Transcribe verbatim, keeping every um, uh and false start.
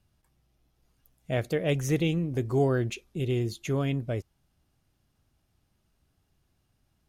After exiting the gorge it is joined by